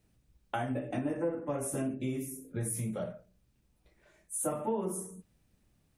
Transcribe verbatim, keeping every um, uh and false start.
and another person is receiver. Suppose